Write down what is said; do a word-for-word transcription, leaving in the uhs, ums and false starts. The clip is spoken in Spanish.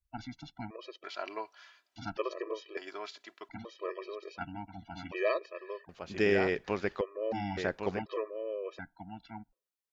marxistas podemos expresarlo, nosotros los que hemos leído este tipo de cosas podemos expresarlo con facilidad, con facilidad de, pues de cómo, o sea, cómo, cómo, o sea, cómo Trump